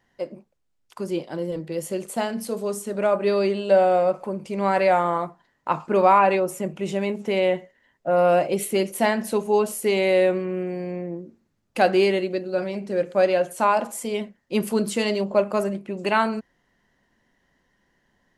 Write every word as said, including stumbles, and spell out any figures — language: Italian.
Eh, Così, ad esempio, se il senso fosse proprio il eh, continuare a, a provare o semplicemente, eh, e se il senso fosse mh, cadere ripetutamente per poi rialzarsi in funzione di un qualcosa di più grande.